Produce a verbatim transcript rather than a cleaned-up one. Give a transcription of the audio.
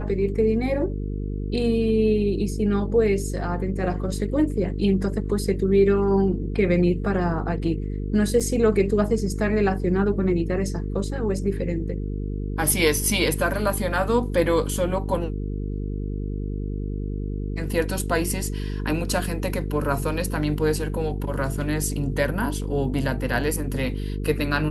pedirte dinero y, y si no, pues atente a las consecuencias. Y entonces pues se tuvieron que venir para aquí. No sé si lo que tú haces está relacionado con evitar esas cosas o es diferente. Así es, sí, está relacionado, pero solo con... En ciertos países hay mucha gente que por razones, también puede ser como por razones internas o bilaterales entre que tengan